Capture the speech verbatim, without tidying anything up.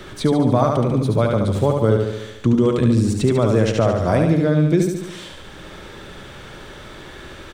Wartung und so weiter und so fort, weil du dort in dieses Thema sehr stark reingegangen bist.